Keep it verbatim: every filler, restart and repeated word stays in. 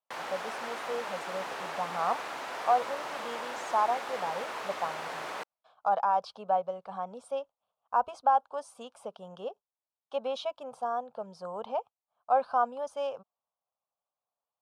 مقدس میں سے حضرت ابراہیم اور ان کی بیوی سارہ کے بارے بتاؤں گی۔ اور آج کی بائبل کہانی سے آپ اس بات کو سیکھ سکیں گے کہ بے شک انسان کمزور ہے اور خامیوں سے